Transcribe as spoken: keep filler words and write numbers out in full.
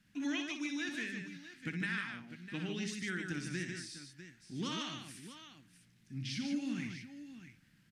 the world that we live in. But now, the Holy Spirit does this. Love and joy